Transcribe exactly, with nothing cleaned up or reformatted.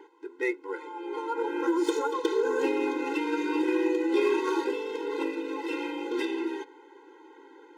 The big brain.